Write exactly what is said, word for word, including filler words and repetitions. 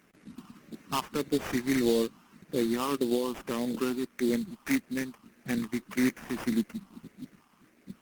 After the Civil War, the yard was downgraded to an equipment and recreate facility.